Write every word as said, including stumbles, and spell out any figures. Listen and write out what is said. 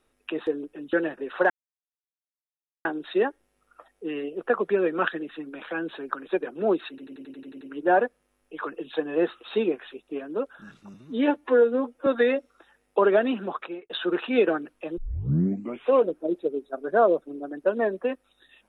que es el, el Jonas de Francia, eh, está copiado de imagen y semejanza, el CONICET es muy similar, el, el C N D E S sigue existiendo, uh-huh. y es producto de organismos que surgieron en todos los países desarrollados fundamentalmente,